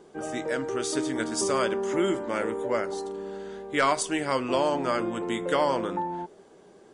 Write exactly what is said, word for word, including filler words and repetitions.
With the Emperor sitting at his side, approved my request. He asked me how long I would be gone, and